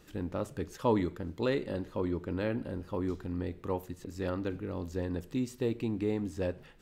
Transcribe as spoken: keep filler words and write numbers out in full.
different aspects, how you can play and how you can earn and how you can make profits. The underground, the N F T staking games that